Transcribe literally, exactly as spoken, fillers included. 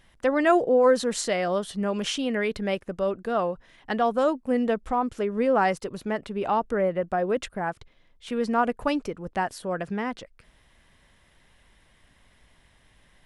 There were no oars or sails, no machinery to make the boat go, and although Glinda promptly realized it was meant to be operated by witchcraft, she was not acquainted with that sort of magic.